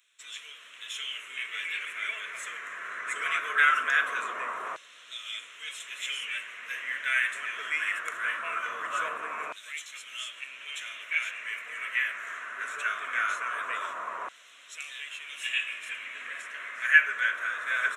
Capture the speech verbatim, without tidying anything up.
I have been baptized, yeah.